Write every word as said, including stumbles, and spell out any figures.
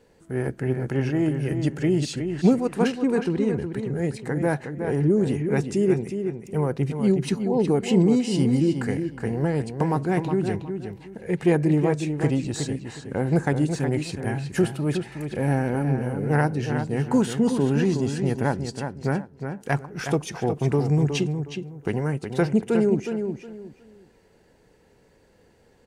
напряжение, депрессии. Мы вот вошли в это время, понимаете, когда люди растеряны. Вот, и, и у психолога вообще миссия великая, понимаете, помогать людям преодолевать кризисы, находить самих себя, чувствовать э, радость жизни. Какой смысл в жизни, если нет радости? Да? А что психолог? Он должен научить, понимаете? Потому что никто не учит.